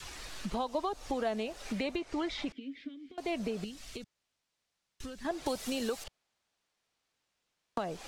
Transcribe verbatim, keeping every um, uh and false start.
ভগবত পুরাণে দেবী তুলসীকে সম্পদের দেবী এবং প্রধান পত্নী লক্ষ্মী হয়।